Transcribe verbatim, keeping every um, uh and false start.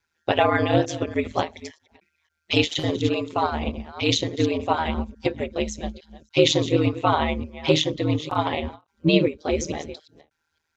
but our notes would reflect patient doing fine, patient doing fine, hip replacement, patient doing fine, patient doing fine, knee replacement.